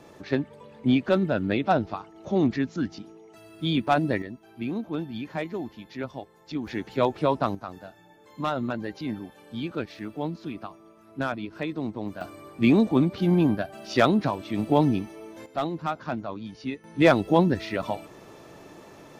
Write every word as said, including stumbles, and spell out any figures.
身，你根本没办法控制自己。一般的人，灵魂离开肉体之后，就是飘飘荡荡的，慢慢的进入一个时光隧道，那里黑洞洞的，灵魂拼命的想找寻光明。当他看到一些亮光的时候，